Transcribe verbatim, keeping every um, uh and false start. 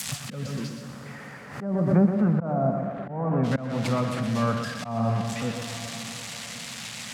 doses. Yeah, look, this is an orally available drug from Merck. Um, it,